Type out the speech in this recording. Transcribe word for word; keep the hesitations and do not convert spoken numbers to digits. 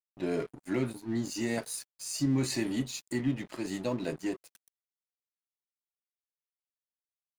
de Volodymyr Cimošević, élu du président de la Diète.